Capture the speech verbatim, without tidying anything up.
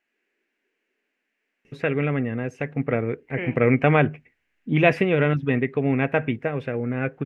Salgo en la mañana es a comprar, a comprar un tamal. Y la señora nos vende como una tapita, o sea, una